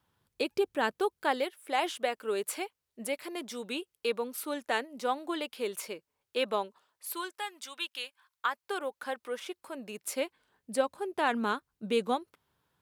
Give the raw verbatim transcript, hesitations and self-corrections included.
একটি প্রাতঃকালের ফ্ল্যাশব্যাক রয়েছে যেখানে যুবি এবং সুলতান জঙ্গলে খেলছে এবং সুলতান যুবিকে আত্মরক্ষার প্রশিক্ষণ দিচ্ছে যখন তার মা বেগম